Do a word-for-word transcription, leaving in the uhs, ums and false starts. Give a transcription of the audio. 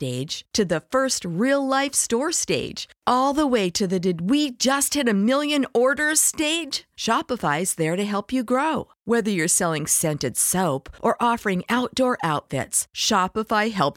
stage to the first real-life store stage, all the way to the did we just hit a million orders stage? Shopify's there to help you grow. Whether you're selling scented soap or offering outdoor outfits, Shopify helps